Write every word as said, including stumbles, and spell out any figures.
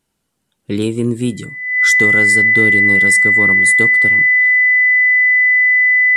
Левин видел, что раззадоренный разговором с доктором